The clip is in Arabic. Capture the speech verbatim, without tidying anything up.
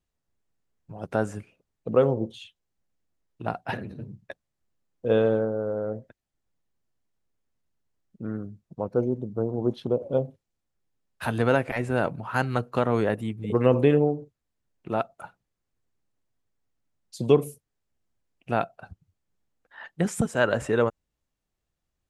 معتزل. ابراهيموفيتش. لا. آه... مم، معتزل ابراهيموفيتش لا. خلي بالك، عايزة محنك كروي قديم ليه. رونالدينهو. لا. سيدورف. لا. يا اسطى اسأل أسئلة.